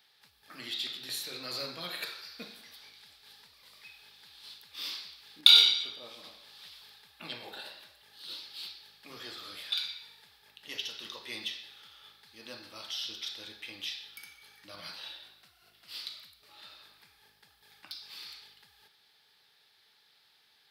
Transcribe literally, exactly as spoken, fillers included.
Liściki dyster na zębach. Przepraszam. Nie mogę. Już jest chuj. Jeszcze tylko pięć. Jeden, dwa, trzy, cztery, pięć. Dam radę.